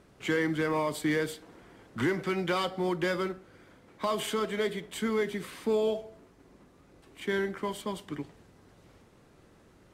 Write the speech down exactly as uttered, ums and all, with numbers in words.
James M R C S, Grimpen, Dartmoor, Devon, House Surgeon eighty-two eighty-four, Charing Cross Hospital.